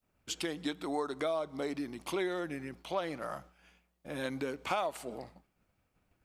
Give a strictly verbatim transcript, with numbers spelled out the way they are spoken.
Just can't get the Word of God made any clearer and any plainer and uh, powerful